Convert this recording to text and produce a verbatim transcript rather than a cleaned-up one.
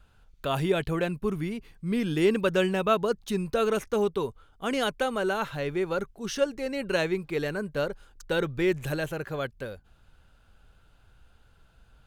काही आठवड्यांपूर्वी मी लेन बदलण्याबाबत चिंताग्रस्त होतो आणि आता मला हायवेवर कुशलतेनी ड्रायव्हिंग केल्यानंतर तरबेज झाल्यासारखं वाटतं!